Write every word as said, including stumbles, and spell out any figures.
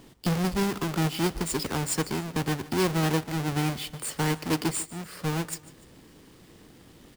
Emily engagierte sich außerdem bei dem ehemaligen rumänischen Zweitligisten Fortuna